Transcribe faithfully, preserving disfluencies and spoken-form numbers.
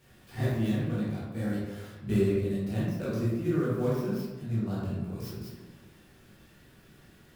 At the end, when it got very big and intense, that was a theater of voices and a London Voices.